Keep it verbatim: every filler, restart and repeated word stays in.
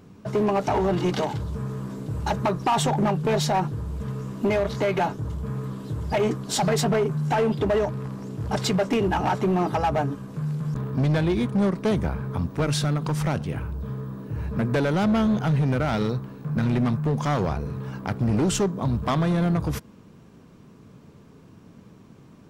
ating mga tauhan dito at pagpasok ng pwersa ni Ortega ay sabay-sabay tayong tumayo at sibatin ang ating mga kalaban. Minaliit ni Ortega ang pwersa ng Kofradya. Nagdala lamang ang general ng limampung kawal at nilusob ang pamayanan ng Kofradya.